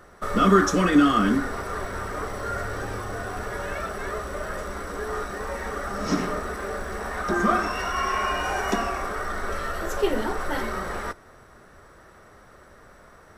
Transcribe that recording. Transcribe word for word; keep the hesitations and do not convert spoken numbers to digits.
Number twenty-nine. Let's get it up then.